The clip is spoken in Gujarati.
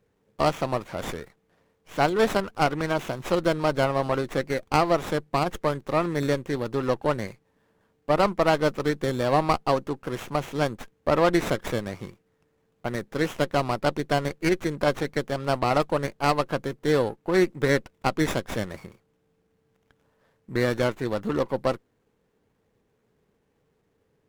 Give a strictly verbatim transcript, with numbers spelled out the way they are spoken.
અસમર્થ હશે. સાલ્વેશન આર્મીના સંશોધનમાં જાણવા મળ્યું છે કે આ વર્ષે પાંચ પોઈન્ટ ત્રણ મિલિયનથી વધુ લોકોને પરંપરાગત રીતે લેવામાં આવતું ક્રિસમસ લંચ પરવડી શકશે નહીં અને ત્રીસ ટકા માતા પિતાને એ ચિંતા છે કે તેમના બાળકોને આ વખતે તેઓ કોઈ ભેટ આપી શકશે નહીં. બે હજારથી વધુ લોકો પર